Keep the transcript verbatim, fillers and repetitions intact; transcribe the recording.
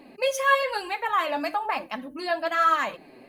ไม่ใช่มึง ไม่เป็นไร เราไม่ต้องแบ่งกันทุกเรื่องก็ได้